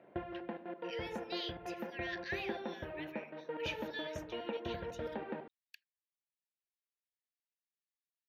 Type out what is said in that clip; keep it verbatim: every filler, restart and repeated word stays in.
It was named for the Iowa River, which flows through the county.